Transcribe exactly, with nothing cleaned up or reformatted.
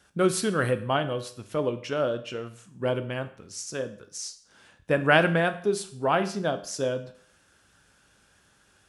No sooner had Minos, the fellow judge of Rhadamanthus, said this, than Rhadamanthus, rising up, said,